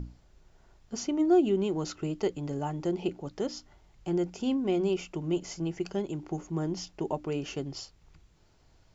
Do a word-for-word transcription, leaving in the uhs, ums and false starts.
a similar unit was created in the London headquarters and the team managed to make significant improvements to operations